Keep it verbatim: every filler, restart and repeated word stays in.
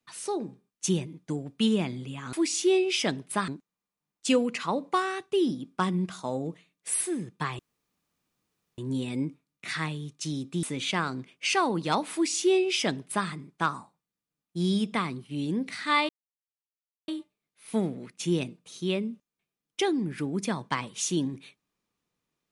宋监督汴梁夫先生葬，九朝八帝班头四百年开基地。此上邵尧夫先生赞道：一旦云开，复见天。正如教百姓